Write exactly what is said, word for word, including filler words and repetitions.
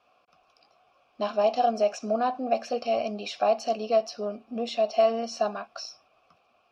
Nach weiteren sechs Monaten wechselte er in die Schweizer Liga zu Neuchâtel Xamax.